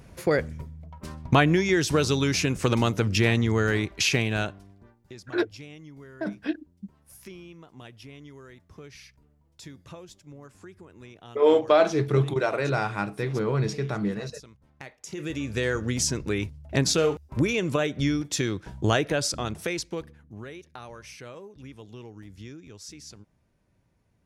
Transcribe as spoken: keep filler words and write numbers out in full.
For it. My New Year's resolution for the month of January, Shayna, is my January theme, my January push to post more frequently on. No, parce, procura relajarte, huevón, es que también es activity there recently. And so we invite you to like us on Facebook, rate our show, leave a little review. You'll see some